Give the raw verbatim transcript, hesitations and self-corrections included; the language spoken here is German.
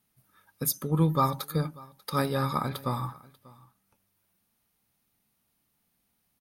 als Bodo Wartke drei Jahre alt war.